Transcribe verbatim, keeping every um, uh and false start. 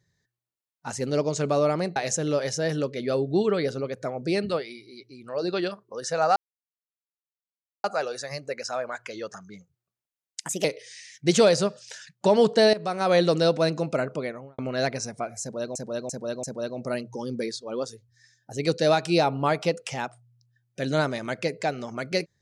haciéndolo conservadoramente. Eso es lo, eso es lo que yo auguro y eso es lo que estamos viendo. Y, y, y no lo digo yo, lo dice la data y lo dicen gente que sabe más que yo también. Así que, dicho eso, ¿cómo ustedes van a ver dónde lo pueden comprar? Porque no es una moneda que se, se, puede, se, puede, se, puede, se puede comprar en Coinbase o algo así. Así que usted va aquí a Market Cap. Perdóname, Market Cap no. Market